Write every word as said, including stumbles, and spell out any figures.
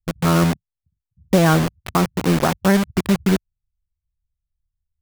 um, and constantly referenced because he was